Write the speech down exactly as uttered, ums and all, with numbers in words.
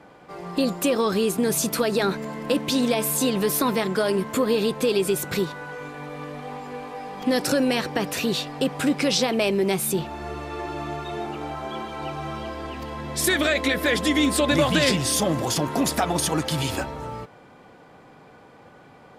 Il terrorise nos citoyens et pille la sylve sans vergogne pour irriter les esprits. Notre mère patrie est plus que jamais menacée. C'est vrai que les flèches divines sont débordées! Les vigiles sombres sont constamment sur le qui-vive.